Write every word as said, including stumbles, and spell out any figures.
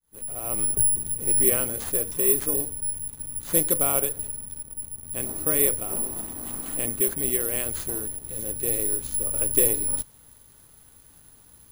um, Adriana said, Basil, think about it and pray about it and give me your answer in a day or so, a day.